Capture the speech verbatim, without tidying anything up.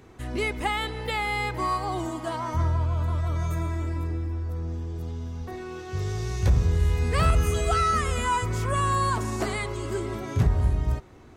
dependable God. That's why I trust in you.